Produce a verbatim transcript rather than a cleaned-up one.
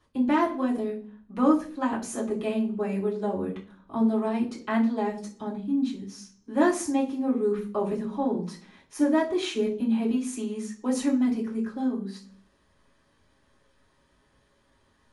In bad weather both flaps of the gangway were lowered on the right and left on hinges, thus making a roof over the hold, so that the ship in heavy seas was hermetically closed.